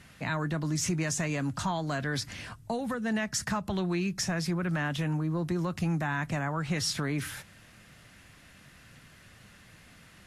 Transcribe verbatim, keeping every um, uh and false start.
Our W C B S A M call letters. Over the next couple of weeks, as you would imagine, we will be looking back at our history